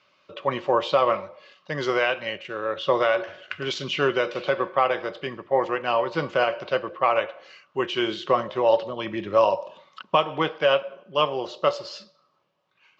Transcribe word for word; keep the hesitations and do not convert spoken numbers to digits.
twenty-four seven, things of that nature, so that we just ensure that the type of product that's being proposed right now is in fact the type of product which is going to ultimately be developed. But with that level of specific